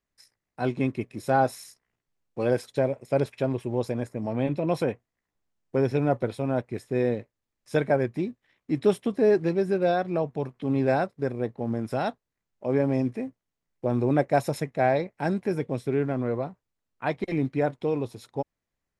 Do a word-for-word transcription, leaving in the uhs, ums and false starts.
alguien que quizás podrá escuchar, estar escuchando su voz en este momento, no sé, puede ser una persona que esté cerca de ti, y entonces tú te debes de dar la oportunidad de recomenzar. Obviamente, cuando una casa se cae, antes de construir una nueva, hay que limpiar todos los escombros